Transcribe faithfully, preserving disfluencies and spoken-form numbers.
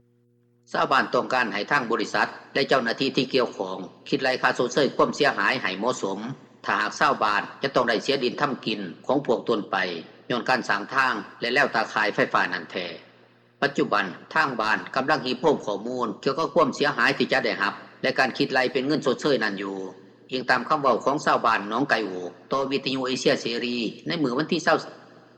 ชาวบ้านต้องการให้ทางบริษัทและเจ้าหน้าที่ที่เกี่ยวข้องคิดรายค่าชดเชยความเสียหายให้เหมาะสมถ้าหากชาวบ้านจะต้องได้เสียดินทำกินของพวกตนไปย้อนการสร้างทางและแล้วตาข่ายไฟฟ้านั่นแท้ปัจจุบันทางบ้านกำลังหีบโพมข้อมูลเกี่ยวกับความเสียหายที่จะได้รับและการคิดรายเป็นเงินชดเชยนั่นอยู่อิงตามคำเว้าของชาวบ้านหนองไก่โอกต่อวิทยุเอเชียเสรีในมื้อวันที่